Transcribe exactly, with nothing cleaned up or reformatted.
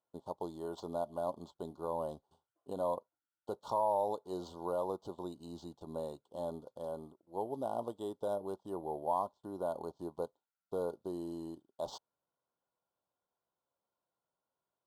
a couple of years, and that mountain's been growing. You know, the call is relatively easy to make, and and we'll, we'll navigate that with you. We'll walk through that with you, but the the